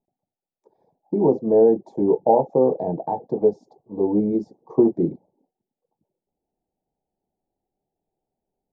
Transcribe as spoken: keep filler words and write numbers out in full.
He was married to author and activist Louise Kruppe.